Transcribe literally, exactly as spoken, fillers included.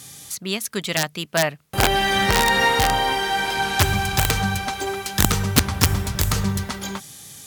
S B S Gujarati પર.